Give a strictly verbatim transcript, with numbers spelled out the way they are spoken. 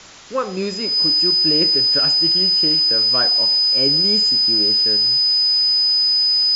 What music could you play to drastically change the vibe of any situation?